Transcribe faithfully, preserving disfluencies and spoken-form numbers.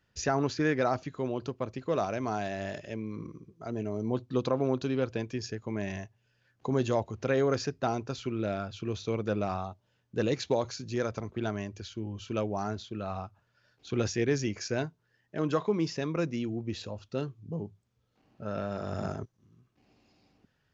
si ha uno stile grafico molto particolare, ma è, è almeno è molto, lo trovo molto divertente in sé come, come gioco. tre euro e settanta sul, sullo store della, della Xbox, gira tranquillamente su, sulla One, sulla, sulla Series X. È un gioco, mi sembra, di Ubisoft. Boh. Uh,